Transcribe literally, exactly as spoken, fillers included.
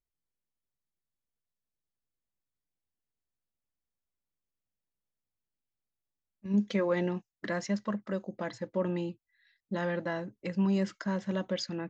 Mm, qué bueno, gracias por preocuparse por mí. La verdad, es muy escasa la persona